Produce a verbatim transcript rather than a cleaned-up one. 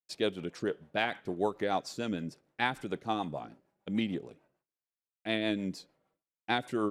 scheduled a trip back to work out Simmons after the combine, immediately. And after